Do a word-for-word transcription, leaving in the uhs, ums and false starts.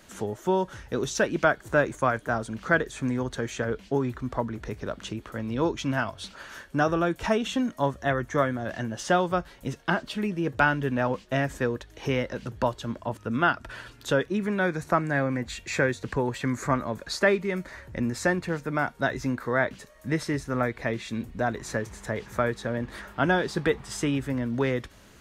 four four. It will set you back thirty-five thousand credits from the auto show, or you can probably pick it up cheaper in the auction house. Now, the location of Aerodromo and La Selva is actually the abandoned airfield here at the bottom of the map. So even though the thumbnail image shows the Porsche in front of a stadium in the center of the map, that is incorrect. This is the location that it says to take the photo in. I know it's a bit deceiving and weird,